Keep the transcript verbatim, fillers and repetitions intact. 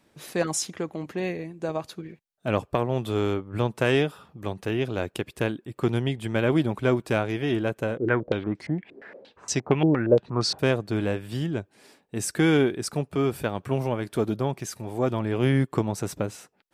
fait un cycle complet et d'avoir tout vu. Alors parlons de Blantyre, Blantyre, la capitale économique du Malawi, donc là où tu es arrivé et là, là où tu as vécu. C'est comment l'atmosphère de la ville? Est-ce que, est-ce qu'on peut faire un plongeon avec toi dedans? Qu'est-ce qu'on voit dans les rues? Comment ça se passe?